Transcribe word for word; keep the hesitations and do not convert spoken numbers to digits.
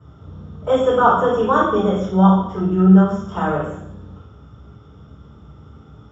it's about thirty one minutes' walk to Eunos Terrace